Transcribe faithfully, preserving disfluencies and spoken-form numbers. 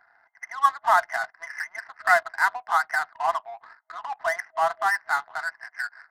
If you love the podcast, make sure you subscribe on Apple Podcasts, Audible, Google Play, Spotify, SoundCloud, or Stitcher,